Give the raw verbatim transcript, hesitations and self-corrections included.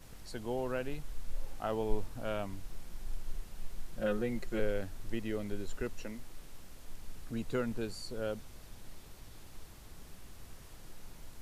ago already. I will um, uh, link the video in the description. We turned this uh,